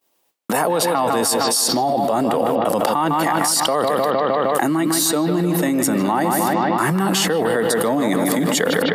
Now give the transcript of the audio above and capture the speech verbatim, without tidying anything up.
That was how this small bundle of a podcast started. And like so many things in life, I'm not sure where it's going in the future.